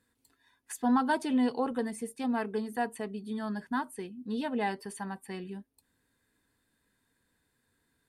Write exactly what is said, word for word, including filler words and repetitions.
Вспомогательные органы системы Организации Объединенных Наций не являются самоцелью.